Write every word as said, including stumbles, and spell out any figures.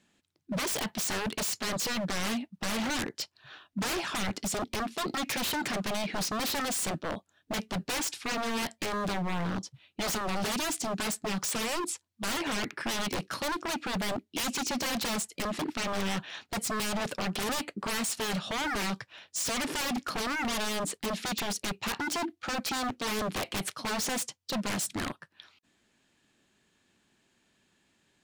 This episode is sponsored by ByHeart. ByHeart is an infant nutrition company whose mission is simple: make the best formula in the world. Using the latest in breast milk science, ByHeart created a clinically proven, easy-to-digest infant formula that's made with organic, grass-fed whole milk, certified clean ingredients, and features a patented protein blend that gets closest to breast milk.